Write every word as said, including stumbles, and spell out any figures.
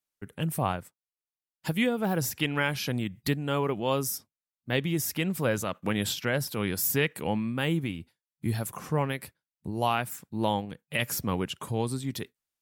five. Have you ever had a skin rash and you didn't know what it was? Maybe your skin flares up when you're stressed or you're sick, or maybe you have chronic, lifelong eczema which causes you to